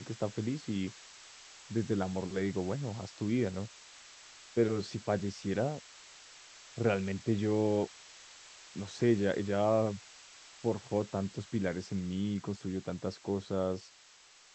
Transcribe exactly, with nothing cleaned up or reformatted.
que está feliz y desde el amor le digo, bueno, haz tu vida, ¿no? Pero si falleciera, realmente yo, no sé, ella, ella forjó tantos pilares en mí, construyó tantas cosas,